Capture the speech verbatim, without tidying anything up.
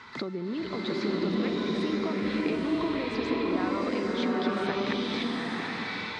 de mil ochocientos veinticinco en un congreso celebrado en Chuquisaca.